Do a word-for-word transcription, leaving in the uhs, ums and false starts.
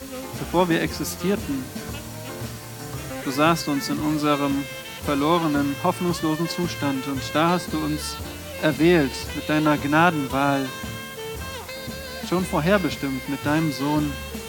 bevor wir existierten. Du sahst uns in unserem verlorenen, hoffnungslosen Zustand und da hast du uns erwählt mit deiner Gnadenwahl, schon vorherbestimmt mit deinem Sohn